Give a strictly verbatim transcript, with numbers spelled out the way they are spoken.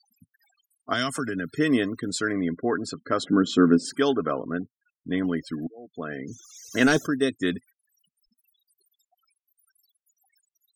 I offered an opinion concerning the importance of customer service skill development, namely through role-playing, and I predicted